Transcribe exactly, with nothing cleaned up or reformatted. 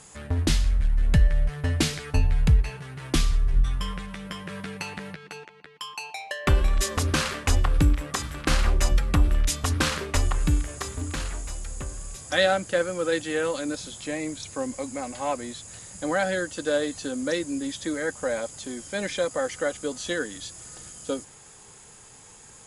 Hey, I'm Kevin with A G L, and this is James from Oak Mountain Hobbies, and we're out here today to maiden these two aircraft to finish up our scratch build series. So